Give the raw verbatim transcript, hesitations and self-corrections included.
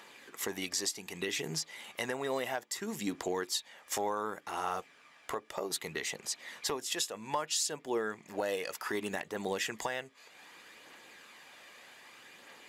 for the existing conditions, and then we only have two viewports for uh, proposed conditions. So it's just a much simpler way of creating that demolition plan.